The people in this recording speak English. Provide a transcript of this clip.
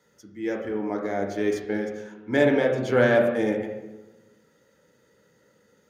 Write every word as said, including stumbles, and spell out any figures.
to be up here with my guy Jay Spence. Met him at the draft, and